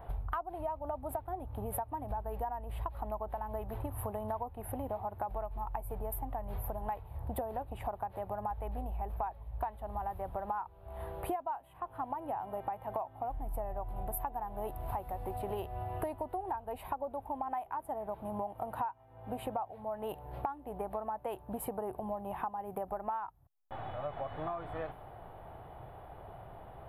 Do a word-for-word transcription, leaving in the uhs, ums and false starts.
Aboni yagulo bujaknani kiri jakmani bagai ganani sakhamnago talangai bithi fulinago kifili rohorka borokno I C D S center ni phurungnai Joyloki Sarkar Deborma tebini helper Kanchanmala Deborma Phiaba sakhamanya angai paithago khoroknai chererokni busaganangai phaika tichili toikutung nangai sagodukhu manai acharerokni mung angkha Bishiba umorni Pangti Deborma te Bisibri umorni Hamari Deborma ঘটনা হইছে